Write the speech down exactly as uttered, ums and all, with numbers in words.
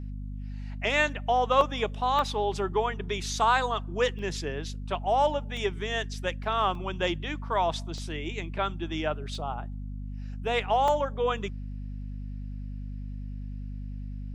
And although the apostles are going to be silent witnesses to all of the events that come when they do cross the sea and come to the other side, they all are going to